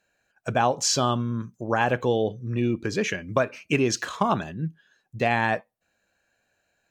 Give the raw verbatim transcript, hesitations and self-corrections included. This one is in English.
about some radical new position. But it is common that